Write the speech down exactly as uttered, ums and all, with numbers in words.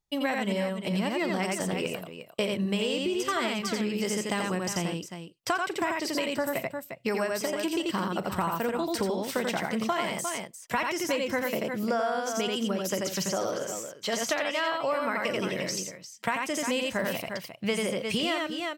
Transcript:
revenue and you have your legs under you, it may be time to revisit that website. Talk to Practice Made Perfect. Your website can become a profitable tool for attracting clients. Practice Made Perfect loves making websites for solos, just starting out or market leaders. Practice Made Perfect. Visit P M